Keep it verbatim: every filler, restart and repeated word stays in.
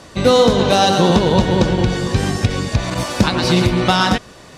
또 가고 당신만을